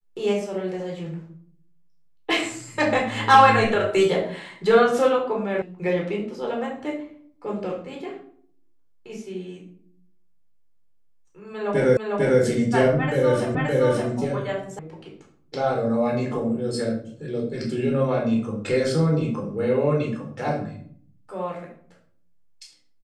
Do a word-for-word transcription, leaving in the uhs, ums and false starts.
Y es solo el desayuno. Ah, bueno, y tortilla. Yo suelo comer gallo pinto solamente con tortilla y si me lo, Pero, me lo, pero o sea, definitivamente, pero, almuerzo, defini- pero almuerzo, le pongo ya definitivamente, un poquito. claro, no va ni con, o sea, el, el tuyo no va ni con queso, ni con huevo, ni con carne. Correcto.